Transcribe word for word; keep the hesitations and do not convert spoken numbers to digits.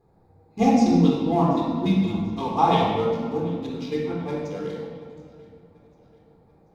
Hansen was born in Cleveland, Ohio, where he lived in the Shaker Heights area.